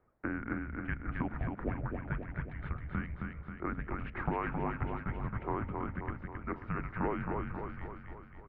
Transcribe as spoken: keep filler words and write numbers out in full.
Everything goes try right, everything goes try right, everything goes try right.